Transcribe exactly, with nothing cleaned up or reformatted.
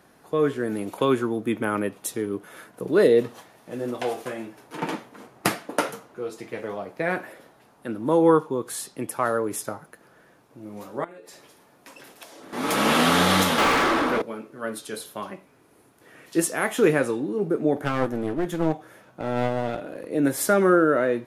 enclosure, and the enclosure will be mounted to the lid, and then the whole thing goes together like that, and the mower looks entirely stock. When we want to run it, that one runs just fine. This actually has a little bit more power than the original. Uh, in the summer, I